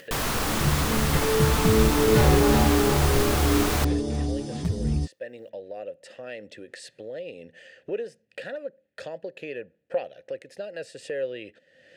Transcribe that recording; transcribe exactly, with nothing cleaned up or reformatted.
Telling the story, spending a lot of time to explain what is kind of a complicated product. Like, it's not necessarily